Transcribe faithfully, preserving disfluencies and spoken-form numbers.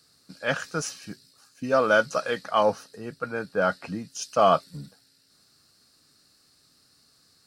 Echtes Vierländereck auf Ebene der Gliedstaaten.